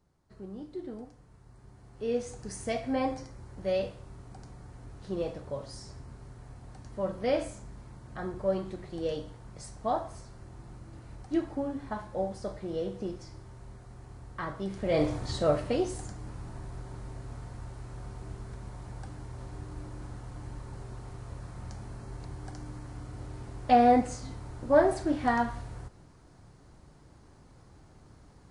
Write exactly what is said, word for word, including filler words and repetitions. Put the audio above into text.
What we need to do is to segment the kinetocourse. For this, I'm going to create spots. You could have also created a different surface. And once we have